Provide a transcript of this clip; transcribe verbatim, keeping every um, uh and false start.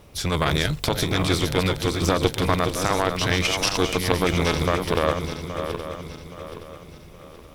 funkcjonowanie. To, co będzie zrobione, to zaadoptowana cała część szkoły podstawowej numer dwa, która